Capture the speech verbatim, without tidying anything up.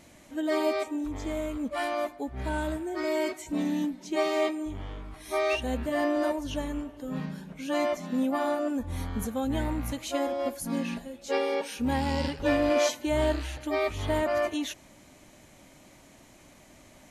W letni dzień, upalny letni dzień, przede mną zrzęto żytni łan, dzwoniących sierpów słyszeć szmer i świerszczów szept i